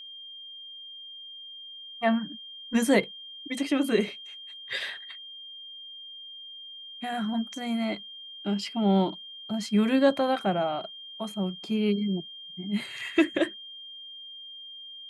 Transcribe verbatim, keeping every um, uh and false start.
いや、むずい。めちゃくちゃむずい。いや、本当にね。あ、しかも、私夜型だから、朝起きれるのね。